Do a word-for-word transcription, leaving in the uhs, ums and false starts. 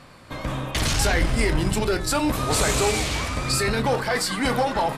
在夜明珠的征服赛中，谁能够开启月光宝盒？